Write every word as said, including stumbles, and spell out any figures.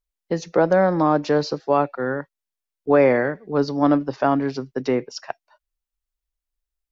His brother-in-law Joseph Walker Ware was one of the founders of the Davis Cup.